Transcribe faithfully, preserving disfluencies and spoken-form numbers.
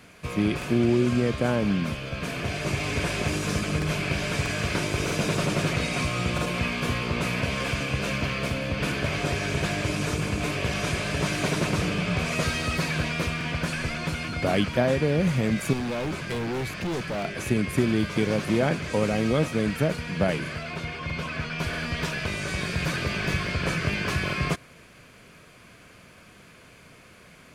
Ciuñetan. Baita ere, entzun gai eguzki eta zintzilik irratian, oraingoz behintzat bai.